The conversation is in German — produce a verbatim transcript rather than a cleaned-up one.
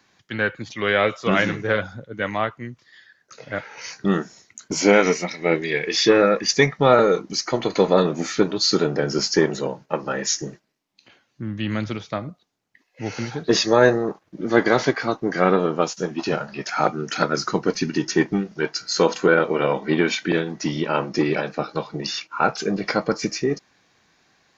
Ich bin da jetzt nicht loyal zu mhm. einem der, der Marken. Ja. Hm. Selbe Sache bei mir. Ich, äh, ich denke mal, es kommt doch darauf an, wofür nutzt du denn dein System so am meisten? Wie meinst du das damit? Wo finde ich das? Ich meine, weil Grafikkarten, gerade was Nvidia angeht, haben teilweise Kompatibilitäten mit Software oder auch Videospielen, die A M D einfach noch nicht hat in der Kapazität.